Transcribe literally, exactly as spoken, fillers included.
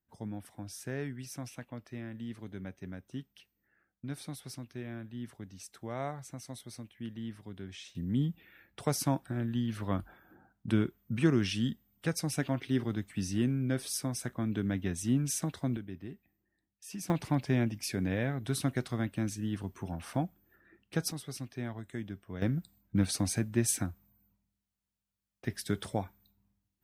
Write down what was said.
Roman français, huit cent cinquante et un livres de mathématiques, neuf cent soixante et un livres d'histoire, cinq cent soixante-huit livres de chimie, trois cent un livres de biologie, quatre cent cinquante livres de cuisine, neuf cent cinquante-deux magazines, cent trente-deux B D, six cent trente et un dictionnaires, deux cent quatre-vingt-quinze livres pour enfants, quatre cent soixante et un recueils de poèmes, neuf cent sept dessins. Texte trois.